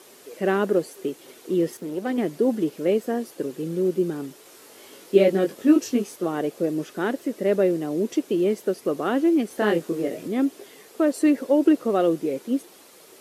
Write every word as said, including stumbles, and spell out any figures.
hrabrosti i osnivanja dubljih veza s drugim ljudima. Jedna od ključnih stvari koje muškarci trebaju naučiti jest oslobađanje starih uvjerenja koja su ih oblikovala u djetinjstvu